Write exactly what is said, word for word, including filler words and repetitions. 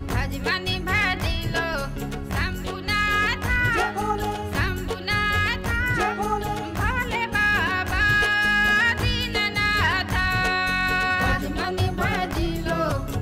भजमनी भजिलो Shambhunath Shambhunath Bhole Baba Deenanath भजमनी भजिलो